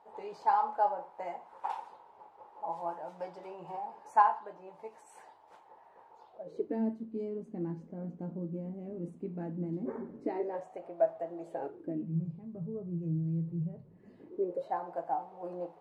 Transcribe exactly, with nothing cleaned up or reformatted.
तो ये शाम का वक्त है और अब बज रही हैं सात बजे फिक्स और शिप्रा आ चुकी है। उसका नाश्ता वाश्ता हो गया है और उसके बाद मैंने चाय नाश्ते के बर्तन भी साफ कर लिए हैं। बहू अभी गई हुई है पीहर, नहीं तो शाम का काम वही